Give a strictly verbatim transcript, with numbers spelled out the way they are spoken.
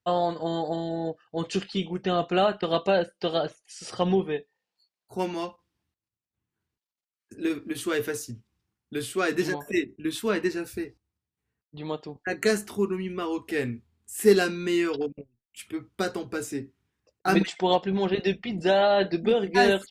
en, en, en, en Turquie goûter un plat, t'auras pas, t'auras, ce sera mauvais. Crois-moi, le, le choix est facile. Le choix est déjà Dis-moi, fait. Le choix est déjà fait. dis-moi tout. La gastronomie marocaine, c'est la meilleure au monde. Tu peux pas t'en passer. Ah, Mais mais tu pourras plus manger de pizza, de burgers,